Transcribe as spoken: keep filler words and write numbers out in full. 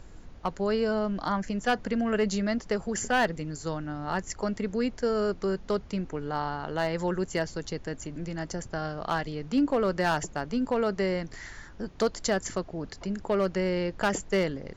Apoi a înființat primul regiment de husari din zonă. Ați contribuit tot timpul la, la evoluția societății din această arie. Dincolo de asta, dincolo de tot ce ați făcut, dincolo de castele,